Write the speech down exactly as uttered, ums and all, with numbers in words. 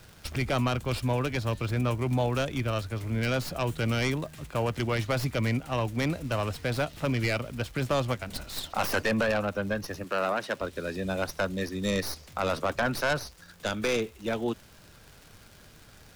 Explica Marcos Moura, que és el president del grup Moura i de les gasolineres Autonoil, que ho atribueix bàsicament a l'augment de la despesa familiar després de les vacances. Al setembre hi ha una tendència sempre a la baixa perquè la gent ha gastat més diners a les vacances. També hi ha hagut